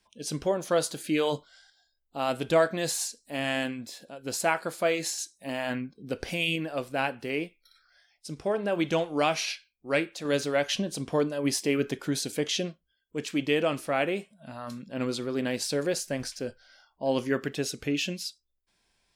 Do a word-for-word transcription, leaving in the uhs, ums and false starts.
It's important for us to feel uh, the darkness and uh, the sacrifice and the pain of that day. It's important that we don't rush right to resurrection. It's important that we stay with the crucifixion, which we did on Friday. Um, and it was a really nice service. Thanks to all of your participations.